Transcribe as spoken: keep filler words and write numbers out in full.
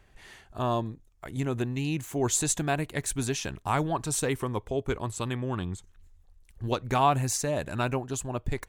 Um, you know, the need for systematic exposition. I want to say from the pulpit on Sunday mornings what God has said, and I don't just want to pick